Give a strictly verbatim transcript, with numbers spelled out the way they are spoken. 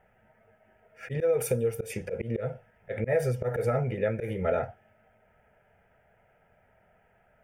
Filla dels senyors de Ciutadilla, Agnès es va casar amb Guillem de Guimerà.